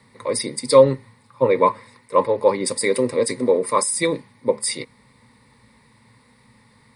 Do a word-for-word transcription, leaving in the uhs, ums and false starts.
改善之中。康利話，特朗普過去二十四個鐘頭一直都冇發燒，目前